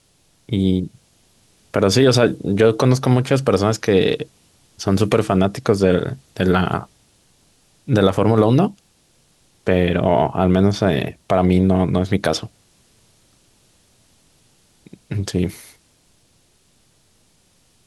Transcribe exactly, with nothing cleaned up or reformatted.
Y, pero sí, o sea, yo conozco muchas personas que son súper fanáticos de, de la, de la Fórmula Uno, pero al menos eh, para mí no, no es mi caso. Sí.